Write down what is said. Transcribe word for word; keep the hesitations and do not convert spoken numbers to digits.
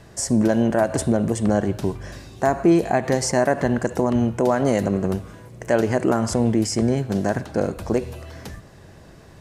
sembilan ratus sembilan puluh sembilan ribu. Tapi ada syarat dan ketentuannya ya teman-teman. Kita lihat langsung di sini, bentar, ke klik.